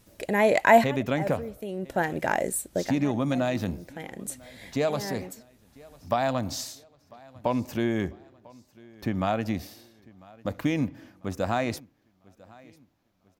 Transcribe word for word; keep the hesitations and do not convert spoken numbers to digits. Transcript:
And I, I heavy drinker, everything planned, guys. Like serial womanizing, planned. jealousy, and violence, burned through two marriages. McQueen was the highest